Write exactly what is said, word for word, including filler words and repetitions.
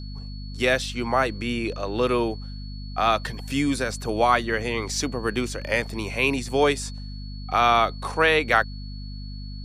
yes, you might be a little uh, confused as to why you're hearing super producer Anthony Haney's voice. Uh, Craig got